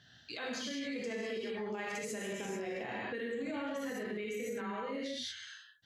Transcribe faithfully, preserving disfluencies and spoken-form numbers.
I'm sure you could dedicate your whole life to studying something like that. But if we all just had the basic knowledge